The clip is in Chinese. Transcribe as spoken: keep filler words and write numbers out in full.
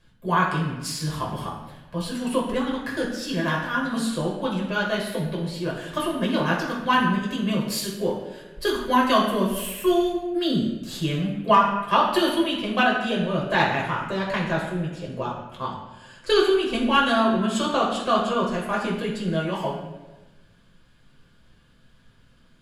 瓜给你吃好不好？宝师傅说不要那么客气了啦，大家那么熟，过年不要再送东西了。他说没有啦，这个瓜你们一定没有吃过，这个瓜叫做酥蜜甜瓜。好，这个酥蜜甜瓜的 D M 我有带来哈，大家看一下酥蜜甜瓜啊。这个酥蜜甜瓜呢，我们收到知道之后才发现，最近呢有好